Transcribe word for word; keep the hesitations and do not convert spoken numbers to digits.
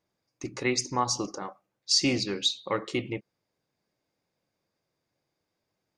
decreased muscle tone, seizures or kidney